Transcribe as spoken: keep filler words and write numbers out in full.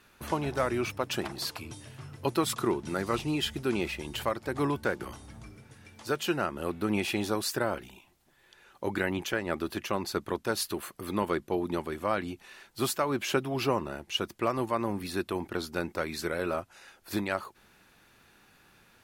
Fonie Dariusz Paczyński. Oto skrót najważniejszych doniesień czwartego lutego. Zaczynamy od doniesień z Australii. Ograniczenia dotyczące protestów w Nowej Południowej Walii zostały przedłużone przed planowaną wizytą prezydenta Izraela w dniach